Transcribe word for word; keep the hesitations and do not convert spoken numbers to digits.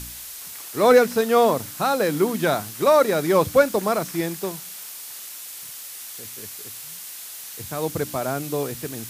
Gloria al Señor. Aleluya. Gloria a Dios. ¿Pueden tomar asiento? He estado preparando este mensaje.